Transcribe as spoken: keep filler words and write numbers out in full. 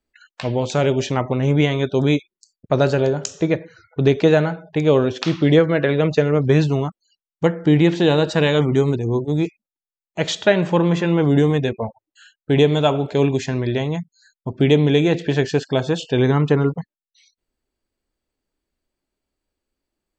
और बहुत सारे क्वेश्चन आपको नहीं भी आएंगे तो भी पता चलेगा, ठीक है। तो देख के जाना, ठीक है। और इसकी पीडीएफ मैं टेलीग्राम चैनल में भेज दूंगा, बट पीडीएफ से ज़्यादा अच्छा रहेगा वीडियो में देखो, क्योंकि एक्स्ट्रा इन्फॉर्मेशन मैं वीडियो में दे पाऊँ। पीडीएफ में तो आपको केवल क्वेश्चन मिल जाएंगे, और पीडीएफ मिलेगी HP success classes Telegram channel पे।